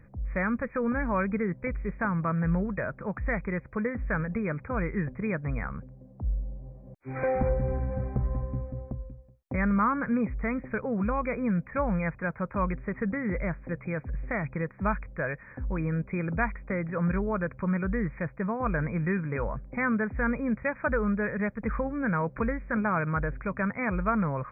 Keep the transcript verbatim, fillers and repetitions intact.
Fem personer har gripits i samband med mordet och säkerhetspolisen deltar i utredningen. En man misstänks för olaga intrång efter att ha tagit sig förbi S V T:s säkerhetsvakter och in till backstageområdet på Melodifestivalen i Luleå. Händelsen inträffade under repetitionerna och polisen larmades klockan elva noll sju.